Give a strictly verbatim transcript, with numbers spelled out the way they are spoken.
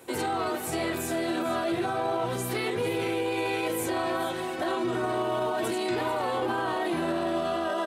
Идет сердце мое, стремится, там Родина моя.